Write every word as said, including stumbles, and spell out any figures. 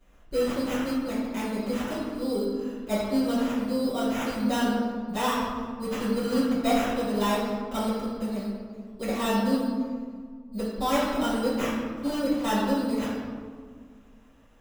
basic sequence and a different rule that we must do or sit down that which we believe best for the life committed to him would have been the point on which he would have been